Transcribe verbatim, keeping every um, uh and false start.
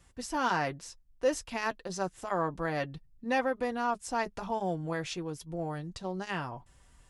Besides, this cat is a thoroughbred, never been outside the home where she was born till now.